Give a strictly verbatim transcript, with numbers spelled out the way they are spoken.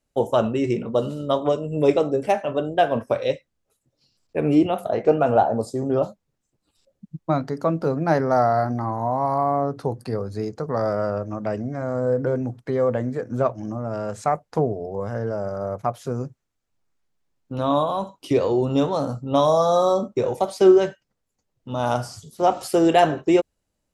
một phần đi thì nó vẫn nó vẫn mấy con tướng khác nó vẫn đang còn khỏe. Em nghĩ nó phải cân bằng lại một xíu nữa. Mà cái con tướng này là nó thuộc kiểu gì, tức là nó đánh ờ, đơn mục tiêu, đánh diện rộng, nó là sát thủ hay là pháp sư? Nó kiểu nếu mà nó kiểu pháp sư ấy, mà pháp sư đa mục tiêu